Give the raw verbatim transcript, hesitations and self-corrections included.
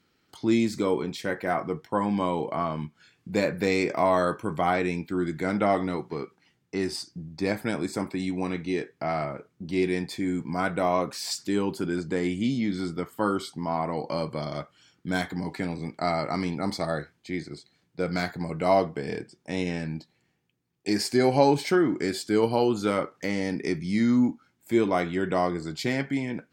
please go and check out the promo um, that they are providing through the Gundog Notebook. Is definitely something you want to get uh, get into. My dog still to this day, he uses the first model of uh, Makimo kennels. And, uh, I mean, I'm sorry, Jesus, the Makimo dog beds, and it still holds true. It still holds up. And if you feel like your dog is a champion,